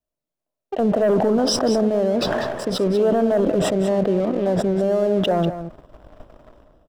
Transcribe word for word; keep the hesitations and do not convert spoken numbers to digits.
Entre algunos teloneros se subieron al escenario las Neon Young.